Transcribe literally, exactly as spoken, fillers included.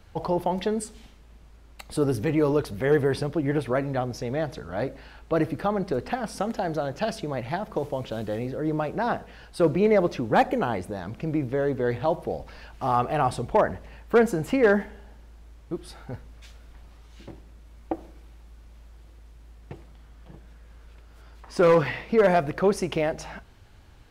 co-functions. So this video looks very, very simple. You're just writing down the same answer, right? But if you come into a test, sometimes on a test you might have co-function identities or you might not. So being able to recognize them can be very, very helpful um, and also important. For instance, here, oops. So here I have the cosecant